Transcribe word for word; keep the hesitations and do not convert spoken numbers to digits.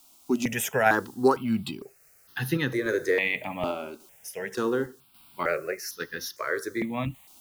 would you describe what you do? I think at the end of the day, I'm a storyteller, or at least like aspire to be one.